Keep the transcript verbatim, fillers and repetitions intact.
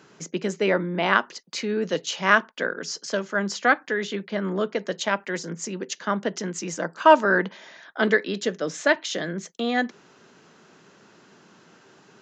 because they are mapped to the chapters. So for instructors, you can look at the chapters and see which competencies are covered under each of those sections. And